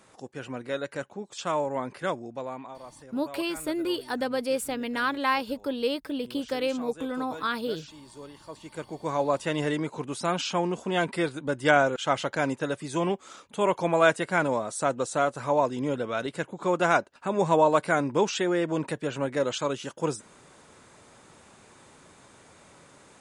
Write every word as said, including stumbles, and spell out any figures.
मूंखे सिंधी अदब जे सेमिनार लाइ हिकु लेख लिखी करे मोकिलणो आहे. هاوڵاتیانی هەرێمی کوردستان شەو نخونیان کرد بە دیار شاشەکانی تەلەڤیزۆن و تۆڕە کۆمەڵایەتیەکانەوە سات بە سات هەواڵی نوێ لەبارەی کەرکووکەوە دەهات. هەموو هەواڵەکان بەو شێوەیە بوون کە پێشمەرگە لە شەڕێکی قورس